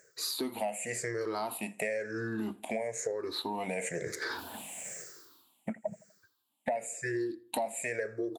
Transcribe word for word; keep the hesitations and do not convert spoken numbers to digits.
ce grand film-là, c'était le point fort de Solo Leveling. Casser, casser les beaux